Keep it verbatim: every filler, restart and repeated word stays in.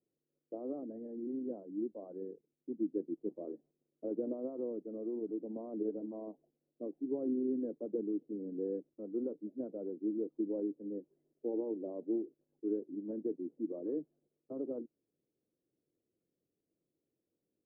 ဒါကနိုင်ငံရေးရရေးပါတဲ့ဥပဒေချက်တွေဖြစ်ပါတယ်အဲကျွန်တော်ကတော့ကျွန်တော်တို့လူသမားလေသမားနောက်စီးပွားရေးနဲ့ပတ်သက်လို့ရှိရင်လည်းလွတ်လပ်ပြီးမျှတတဲ့ဈေးကွက်စီးပွားရေးစနစ်ပေါ်ပေါက်လာဖို့ဆိုတဲ့ event တွေရှိပါတယ်နောက်တစ်ခါ